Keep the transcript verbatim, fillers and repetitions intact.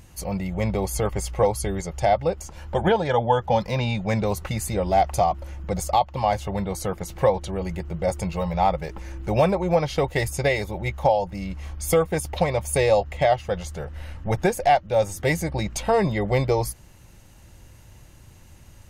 on the Windows Surface Pro series of tablets, but really it'll work on any Windows P C or laptop, but it's optimized for Windows Surface Pro to really get the best enjoyment out of it. The one that we want to showcase today is what we call the Surface Point of Sale Cash Register. What this app does is basically turn your Windows